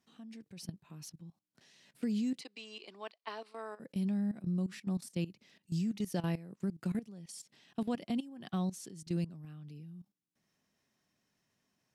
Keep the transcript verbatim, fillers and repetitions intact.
one hundred percent possible for you to be in whatever inner emotional state you desire, regardless of what anyone else is doing around you.